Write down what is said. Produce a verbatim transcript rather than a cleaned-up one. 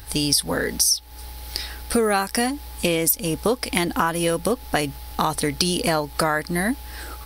these words. Puraka is a book and audiobook by author D L Gardner,